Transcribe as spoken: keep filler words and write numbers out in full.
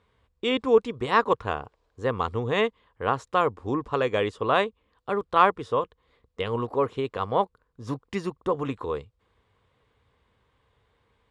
এইটো অতি বেয়া কথা যে মানুহে ৰাস্তাৰ ভুল ফালে গাড়ী চলায় আৰু তাৰ পিছত তেওঁলোকৰ সেই কামক যুক্তিযুক্ত বুলি কয়।